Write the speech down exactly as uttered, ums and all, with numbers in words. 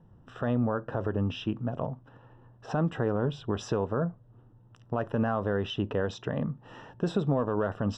framework covered in sheet metal. Some trailers were silver, like the now very chic Airstream. This was more of a reference